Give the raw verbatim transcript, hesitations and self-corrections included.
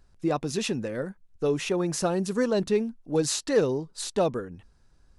The opposition there, though showing signs of relenting, was still stubborn.